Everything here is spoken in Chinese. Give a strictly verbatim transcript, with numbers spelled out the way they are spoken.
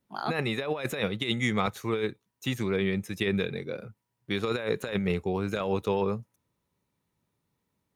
那你在外站有艳遇吗？除了机组人员之间的那个，比如说在在美国或是在欧洲？